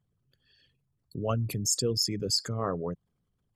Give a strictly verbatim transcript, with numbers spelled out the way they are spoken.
One can still see the scar where